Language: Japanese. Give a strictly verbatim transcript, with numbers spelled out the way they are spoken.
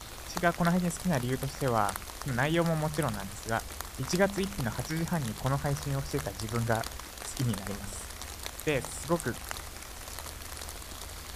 私がこの配信好きな理由としては、内容ももちろんなんですが、いちがつついたちのはちじはんにこの配信をしてた自分が好きになります。で、すごく